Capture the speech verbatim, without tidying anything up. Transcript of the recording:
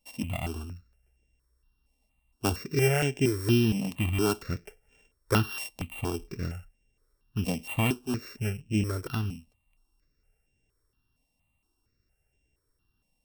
waren. Was er gesehen und gehört hat, das bezeugt er, und sein Zeugnis nimmt niemand an.